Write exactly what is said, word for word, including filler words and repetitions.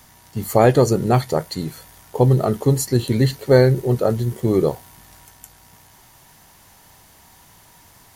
Die Falter sind nachtaktiv, kommen an künstliche Lichtquellen und an den Köder.